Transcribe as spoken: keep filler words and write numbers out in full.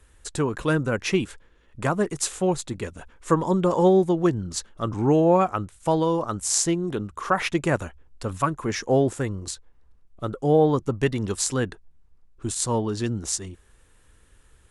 to acclaim their chief, gather its force together from under all the winds, and roar and follow and sing and crash together to vanquish all things, and all at the bidding of Slid, whose soul is in the sea.